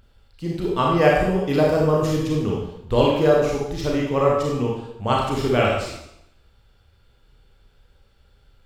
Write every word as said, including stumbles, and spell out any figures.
কিন্তু আমি এখনো এলাকার মানুষের জন্য দলকে আরো শক্তিশালী করার জন্য মাঠ চষে বেড়াচ্ছি।